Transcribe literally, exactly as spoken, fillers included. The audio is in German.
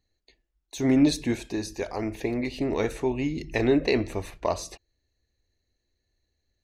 Zumindest dürfte es der anfänglichen Euphorie einen Dämpfer verpasst haben.